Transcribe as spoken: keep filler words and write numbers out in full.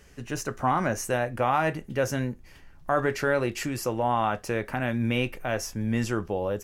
just a promise that God doesn't arbitrarily choose the law to kind of make us miserable. It's